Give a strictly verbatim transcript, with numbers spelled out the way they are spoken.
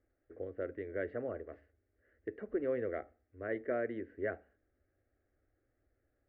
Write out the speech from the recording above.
コンサルティング会社もあります。で、特に多いのがマイカーリースや